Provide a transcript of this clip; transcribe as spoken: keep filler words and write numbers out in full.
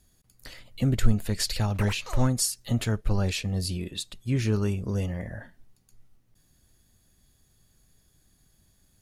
In between fixed calibration points, interpolation is used, usually linear.